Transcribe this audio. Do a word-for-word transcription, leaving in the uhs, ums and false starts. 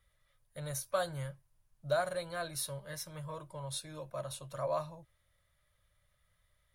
En España, Darren Allison es mejor conocido para su trabajo